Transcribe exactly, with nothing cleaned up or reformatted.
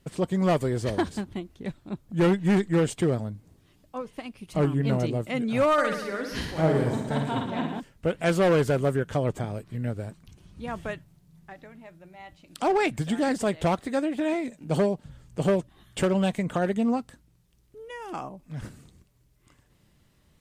It's looking lovely as always. Thank you. Your, you. Yours too, Ellen. Oh, thank you, Tom. Oh, you know Indeed. I love And you. yours. Oh, yours. Oh, yes, thank you. Yeah. But as always, I love your color palette. You know that. Yeah, but I don't have the matching. Oh, wait. Did you guys, like, today. talk together today? The whole the whole turtleneck and cardigan look? No.